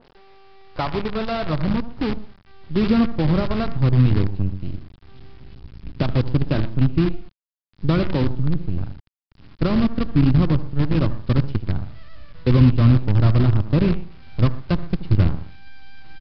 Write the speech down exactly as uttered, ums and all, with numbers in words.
କାବୁଲିବାଲା ରହମତକୁ ଦୁଇ ଜଣ ପହରାବାଲା ଧରି ନେଇଯାଉଛନ୍ତି। ତା ପଛରେ ଚାଲିଛନ୍ତି ଦଳେ କୌତୂହଳୀ ପିଲା। ରହମତର ପିନ୍ଧା ବସ୍ତ୍ରରେ ରକ୍ତର ଛିଟା ଏବଂ ଜଣେ ପହରାବାଲା ହାତରେ ରକ୍ତାକ୍ତ ଛୁରା।